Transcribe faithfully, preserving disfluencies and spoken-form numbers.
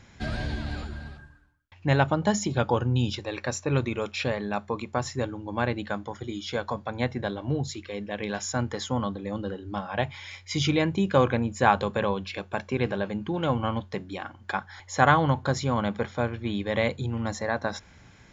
Nella fantastica cornice del castello di Roccella, a pochi passi dal lungomare di Campofelice, accompagnati dalla musica e dal rilassante suono delle onde del mare, Sicilia Antica ha organizzato per oggi, a partire dalle ventuno, una notte bianca. Sarà un'occasione per far vivere in una serata